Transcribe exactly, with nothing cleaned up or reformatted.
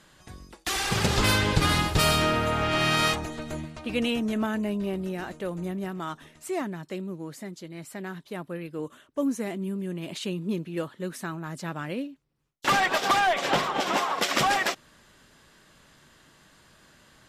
ဒီကနေ့မြန်မာနိုင်ငံနေရာအတော်များများမှာဆီယနာသိမ်းမှုကိုဆန့်ကျင်တဲ့ဆန္ဒပြပွဲတွေကိုပုံစံအမျိုးမျိုးနဲ့အရှိန်မြင့်ပြီးတော့လှုပ်ဆောင်လာကြပါတယ်။